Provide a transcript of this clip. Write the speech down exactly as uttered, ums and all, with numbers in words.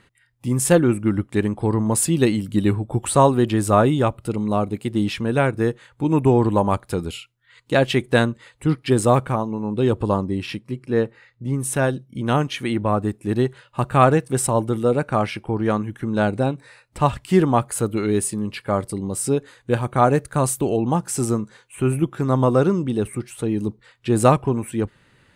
Dinsel özgürlüklerin korunmasıyla ilgili hukuksal ve cezai yaptırımlardaki değişmeler de bunu doğrulamaktadır. Gerçekten Türk Ceza Kanunu'nda yapılan değişiklikle dinsel inanç ve ibadetleri hakaret ve saldırılara karşı koruyan hükümlerden tahkir maksadı öğesinin çıkartılması ve hakaret kastı olmaksızın sözlü kınamaların bile suç sayılıp ceza konusu yapılması